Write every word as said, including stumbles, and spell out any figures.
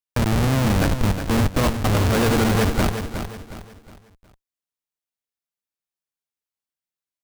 alla soglia della libertà.